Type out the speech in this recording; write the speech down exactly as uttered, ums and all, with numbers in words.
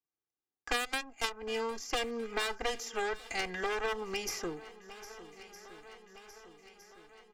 Canang Avenue, Saint Margaret's Road and Lorong Mesu.